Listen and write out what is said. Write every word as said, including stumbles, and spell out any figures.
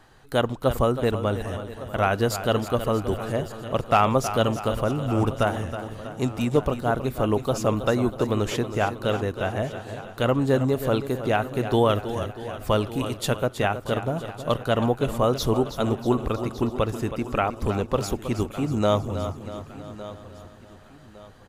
कर्म का फल निर्मल है, राजस कर्म का फल दुख है और तामस कर्म का फल मूढ़ता है। इन तीनों प्रकार के फलों का समता युक्त मनुष्य त्याग कर देता है। कर्मजन्य फल के त्याग के दो अर्थ हैं, फल की इच्छा का त्याग करना और कर्मों के फल स्वरूप अनुकूल प्रतिकूल परिस्थिति प्राप्त होने पर सुखी दुखी न होना।